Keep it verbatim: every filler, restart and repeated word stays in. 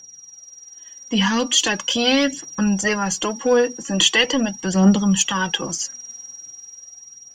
Die Hauptstadt Kiew und Sewastopol sind Städte mit besonderem Status.